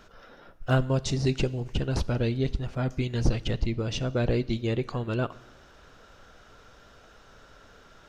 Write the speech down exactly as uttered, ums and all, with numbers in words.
اما چیزی که ممکن است برای یک نفر بی‌نزاکتی باشد، برای دیگری کاملا